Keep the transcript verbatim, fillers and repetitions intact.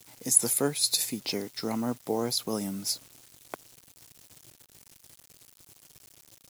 is the first to feature drummer Boris Williams.